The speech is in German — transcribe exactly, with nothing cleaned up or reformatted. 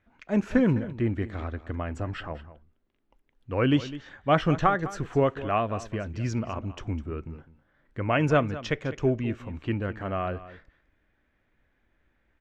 Ein Film, den wir gerade gemeinsam schauen. Neulich war schon Tage zuvor klar, was wir an diesem Abend tun würden. Gemeinsam mit Checker Tobi vom Kinderkanal